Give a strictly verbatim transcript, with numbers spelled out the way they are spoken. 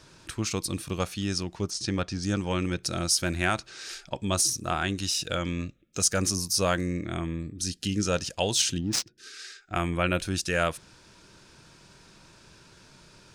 Natursturz und Fotografie so kurz thematisieren wollen mit äh, Sven Herd, ob man da eigentlich ähm, das Ganze sozusagen ähm, sich gegenseitig ausschließt, ähm, weil natürlich der